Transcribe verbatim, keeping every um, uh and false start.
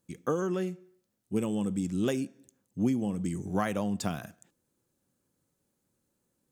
be early. We don't want to be late. We want to be right on time.